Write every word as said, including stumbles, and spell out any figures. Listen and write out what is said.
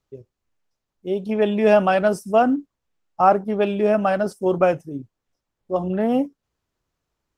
ए की वैल्यू है minus one, are की वैल्यू है माइनस फोर बाय थ्री। तो हमने